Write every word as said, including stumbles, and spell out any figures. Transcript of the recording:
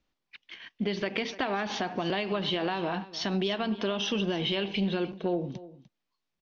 Des d'aquesta bassa, quan l'aigua es gelava, s'enviaven trossos de gel fins al pou.